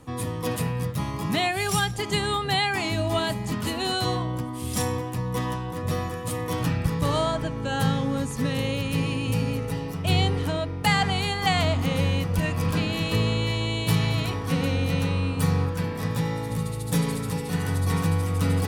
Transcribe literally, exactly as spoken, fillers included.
Mary, what to do, Mary, what to do? For the vow was made, in her belly laid the key.